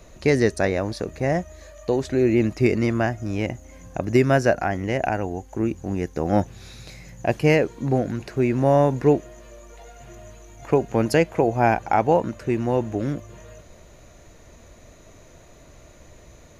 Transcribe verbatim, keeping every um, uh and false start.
ke je chai ang so ke to slu rim thi ni ma ye abdi ma zat an le aro krui ung ye tongo ake bum thui mo bro krok pon chai krok ha abo thui mo bung